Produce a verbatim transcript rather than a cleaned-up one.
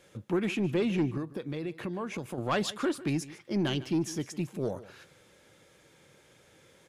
the British invasion group that made a commercial for Rice Krispies in nineteen sixty-four.